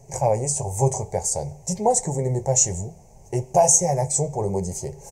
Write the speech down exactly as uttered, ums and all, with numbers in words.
Travaillez sur votre personne. Dites-moi ce que vous n'aimez pas chez vous et passez à l'action pour le modifier.